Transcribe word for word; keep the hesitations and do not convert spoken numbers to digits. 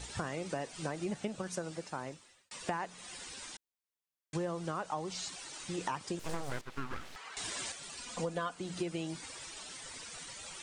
time, but ninety-nine percent of the time, that will not always be acting, will not be giving